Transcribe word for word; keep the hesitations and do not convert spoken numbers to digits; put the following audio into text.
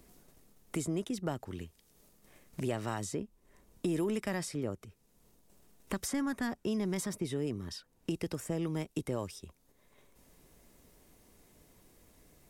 της Νίκης Μπάκουλη. Διαβάζει η Ρούλη Καρασιλιώτη. Τα ψέματα είναι μέσα στη ζωή μας, είτε το θέλουμε είτε όχι.